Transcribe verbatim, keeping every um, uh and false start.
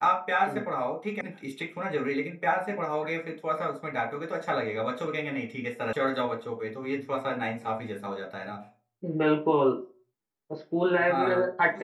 आप प्यार से पढ़ाओ, ठीक है, स्ट्रिक्ट होना जरूरी, लेकिन प्यार से पढ़ाओगे, फिर थोड़ा सा उसमें डांटोगे तो अच्छा लगेगा। बच्चों को कहेंगे नहीं ठीक है सर, चढ़ जाओ बच्चों पे, तो ये थोड़ा सा नाइंसाफी जैसा हो जाता है ना। बिल्कुल, स्कूल लाइफ में हाँ, अगर